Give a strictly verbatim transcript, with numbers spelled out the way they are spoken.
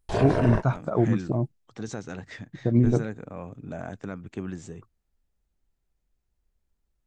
فوق من تحت او من حلو. فوق. كنت لسه هسألك كنت جميل لسه ده. هسألك اه لا هتلعب بكيبل ازاي؟